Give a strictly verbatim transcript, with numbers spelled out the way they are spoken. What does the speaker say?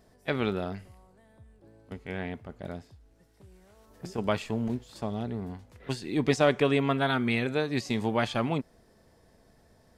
É verdade. Porque ganha para caralho. Mas ele baixou muito o salário, mano. Eu pensava que ele ia mandar na merda e assim, vou baixar muito.